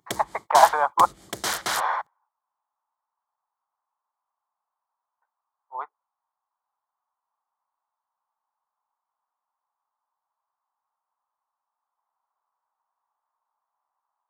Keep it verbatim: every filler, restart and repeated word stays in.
Caramba. Oi?